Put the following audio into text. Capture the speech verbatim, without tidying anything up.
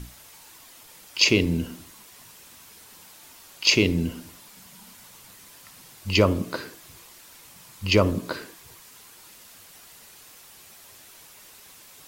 chin, chin, junk, junk.